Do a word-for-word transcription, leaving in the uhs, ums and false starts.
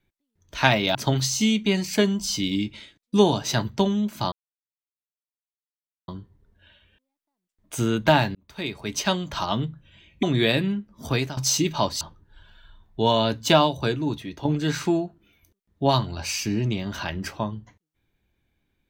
太阳从西边升起，落向东方。子弹退回枪膛，动员回到起跑线。我交回录取通知书，忘了十年寒窗。